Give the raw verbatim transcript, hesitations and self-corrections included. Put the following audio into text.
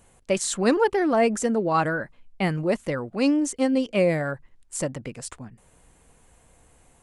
They swim with their legs in the water and with their wings in the air, said the biggest one.